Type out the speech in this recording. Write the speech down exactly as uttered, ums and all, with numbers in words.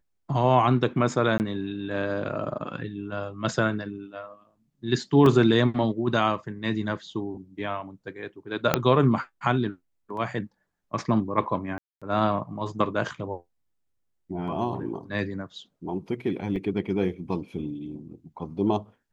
اه عندك مثلا ال ال مثلا ال الستورز اللي هي موجودة في النادي نفسه بيبيع منتجات وكده، ده إيجار المحل الواحد أصلا برقم يعني، فده مصدر دخل ما برضه اه ما- للنادي نفسه. منطقي، الاهلي كده كده يفضل في المقدمه.